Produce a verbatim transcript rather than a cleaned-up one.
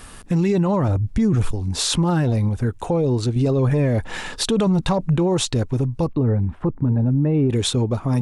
and Leonora, beautiful and smiling with her coils of yellow hair, stood on the top doorstep with a butler and footman and a maid or so behind